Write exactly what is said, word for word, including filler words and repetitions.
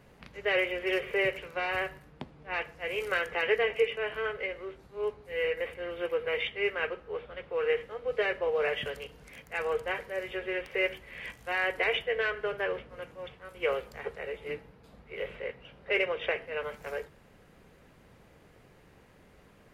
درجه زیر صفر و سردترین منطقه در کشور هم امروز صبح مثل روز گذشته مربوط به استان کردستان بود در بابارشانی دوازده درجه زیر صفر و دشت نمدان در استان فارس هم یازده درجه زیر صفر. خیلی متشکرم از توجه.